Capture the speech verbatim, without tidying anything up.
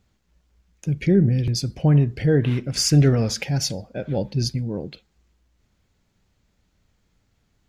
The pyramid is a pointed parody of Cinderella's castle at Walt Disney World.